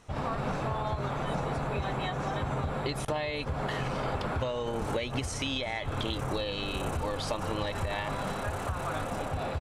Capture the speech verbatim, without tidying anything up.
It's like the Legacy at Gateway or something like that.